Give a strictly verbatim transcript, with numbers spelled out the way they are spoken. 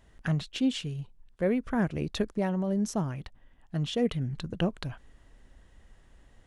and Chi-Chi very proudly took the animal inside and showed him to the doctor.